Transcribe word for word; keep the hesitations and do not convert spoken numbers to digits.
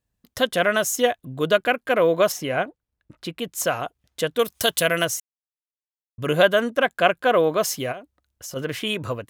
चतुर्थचरणस्य गुदकर्करोगस्य चिकित्सा चतुर्थचरणस्य बृहदन्त्रकर्करोगस्य सदृशी भवति।